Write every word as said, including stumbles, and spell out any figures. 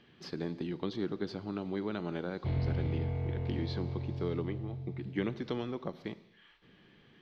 Excelente, yo considero que esa es una muy buena manera de comenzar el día. Mira que yo hice un poquito de lo mismo, aunque yo no estoy tomando café,